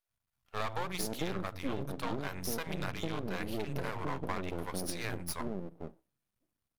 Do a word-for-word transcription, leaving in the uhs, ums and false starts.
Laboris kiel adjunkto en seminario de Hind-Eŭropa lingvoscienco.